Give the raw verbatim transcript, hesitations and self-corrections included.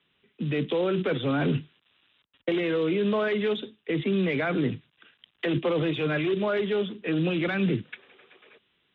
de todo el personal. El heroísmo de ellos es innegable. El profesionalismo de ellos es muy grande.